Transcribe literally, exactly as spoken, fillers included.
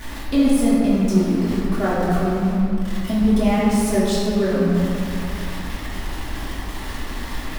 "Innocent indeed," cried the Queen, and began to search the room.